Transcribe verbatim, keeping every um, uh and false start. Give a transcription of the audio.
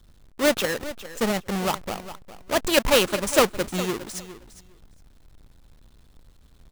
Richard, said Anthony Rockwell, what do you pay for the soap that you use?